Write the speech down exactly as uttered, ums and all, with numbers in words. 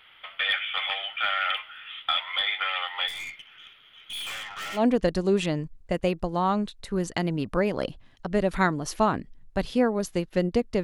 the whole time. I may not have made some... Under the delusion that they belonged to his enemy Braley, a bit of harmless fun. But here was the vindictive